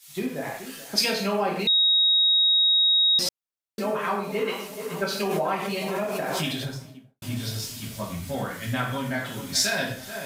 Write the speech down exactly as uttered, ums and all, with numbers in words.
do that. Because he has no idea. He doesn't know how he did it. He doesn't know why he ended up that. He just has to keep, he just has to keep plugging forward. And now going back to what you said,